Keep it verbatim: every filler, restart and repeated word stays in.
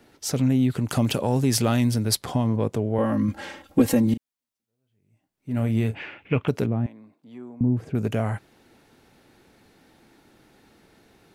suddenly you can come to all these lines in this poem about the worm within you. You know, you look at the line, you move through the dark.